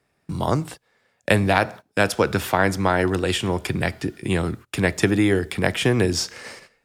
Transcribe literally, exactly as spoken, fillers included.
month. And that that's what defines my relational connect, you know, connectivity or connection is